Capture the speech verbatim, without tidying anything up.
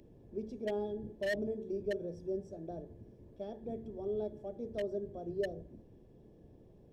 which grant permanent legal residence and are capped at one lakh forty thousand per year